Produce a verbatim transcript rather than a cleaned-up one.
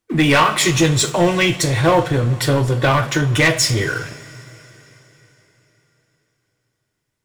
The oxygen's only to help him till the doctor gets here.